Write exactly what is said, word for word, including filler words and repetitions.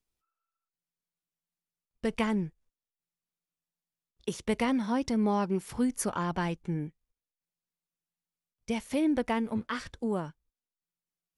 Begann. Ich begann heute Morgen früh zu arbeiten. Der Film begann um acht Uhr.